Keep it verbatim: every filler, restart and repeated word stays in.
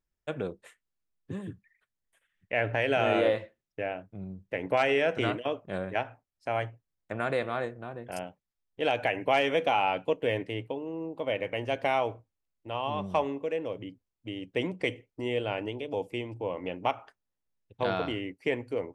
Chấp được. Em thấy là Vậy, dạ, ừ. cảnh quay á, thì nó, nó ừ. dạ, sao anh? Em nói đi, em nói đi, nói đi. À, nghĩa là cảnh quay với cả cốt truyện thì cũng có vẻ được đánh giá cao. Nó Ừ. không có đến nỗi bị bị tính kịch như là những cái bộ phim của miền Bắc, không có À. bị khiên cưỡng